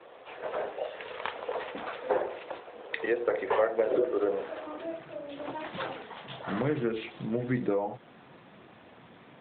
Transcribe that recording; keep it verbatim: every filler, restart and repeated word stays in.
Jest taki fragment, w którym Mojżesz mówi do